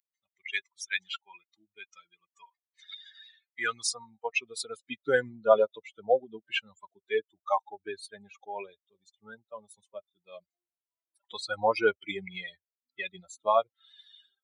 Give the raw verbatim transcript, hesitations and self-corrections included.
na početku srednje škole tube, to je bilo to. I onda sam počeo da se raspitujem da li ja to uopšte mogu da upišem na fakultetu, kako bez srednje škole tog instrumenta, onda sam shvatio da to sve može, prijem nije jedina stvar.